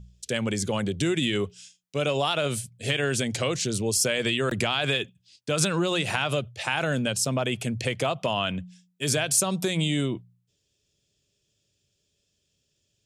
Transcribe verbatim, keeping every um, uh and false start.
understand what he's going to do to you. But a lot of hitters and coaches will say that you're a guy that doesn't really have a pattern that somebody can pick up on. Is that something you